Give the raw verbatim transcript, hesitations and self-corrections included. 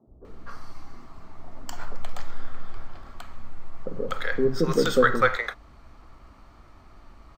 Okay, so let's just right click and